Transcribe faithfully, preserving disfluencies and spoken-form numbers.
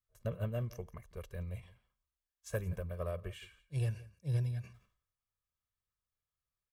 Nem, nem, nem fog megtörténni. Szerintem legalábbis. Igen, igen, igen.